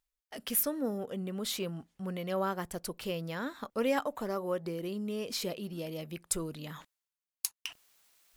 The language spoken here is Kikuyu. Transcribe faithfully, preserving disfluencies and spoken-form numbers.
Kisumu nĩ mũciĩ mũnene wa gatatũ Kenya, ũrĩa ũkoragwo ndere-inĩ cia iria rĩa Victoria.